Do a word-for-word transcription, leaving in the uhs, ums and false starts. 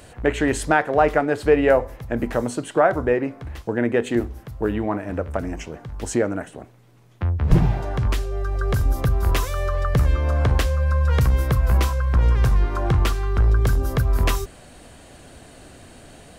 Make sure you smack a like on this video and become a subscriber, baby. We're gonna get you where you wanna end up financially. We'll see you on the next one.